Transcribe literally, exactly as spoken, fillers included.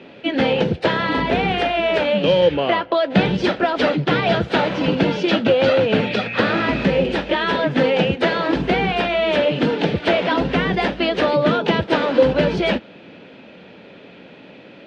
Toma. Pra poder te provocar, eu só te instiguei. Arrasei, causei, dancei. Recalcada ficou louca quando eu cheguei.